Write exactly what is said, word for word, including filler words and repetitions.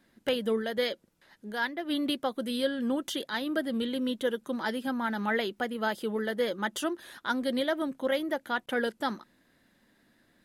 பெய்துள்ளது. காண்டவிண்டி பகுதியில் நூற்றி ஐம்பது மில்லி மீட்டருக்கும் அதிகமான மழை பதிவாகியுள்ளது மற்றும் அங்கு நிலவும் குறைந்த காற்றழுத்தம்